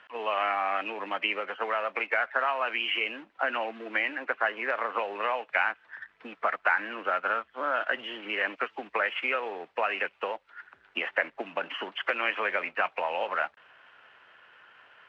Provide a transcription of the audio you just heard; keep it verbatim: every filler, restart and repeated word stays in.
La normativa que s'haurà d'aplicar serà la vigent en el moment en què s'hagi de resoldre el cas i, per tant, nosaltres exigirem que es compleixi el pla director i estem convençuts que no és legalitzable l'obra.